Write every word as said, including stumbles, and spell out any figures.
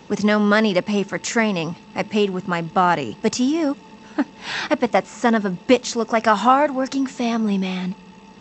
With no money to pay for training, I paid with my body. But to you, I bet that son of a bitch looked like a hard-working family man.